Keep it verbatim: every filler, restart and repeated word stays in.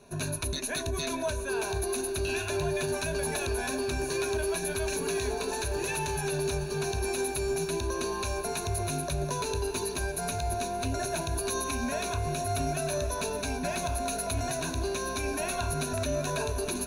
Écoute-moi ça. Lèvez-moi des problèmes avec la main. Sinon vraiment je vais mourir.